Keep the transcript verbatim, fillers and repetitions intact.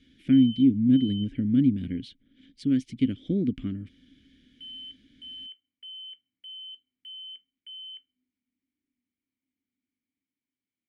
find you meddling with her money matters, so as to get a hold upon her.